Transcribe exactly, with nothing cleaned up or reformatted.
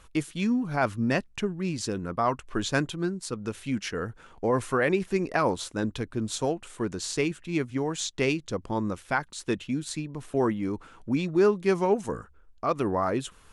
If you have met to reason about presentiments of the future, or for anything else than to consult for the safety of your state upon the facts that you see before you, we will give over. Otherwise,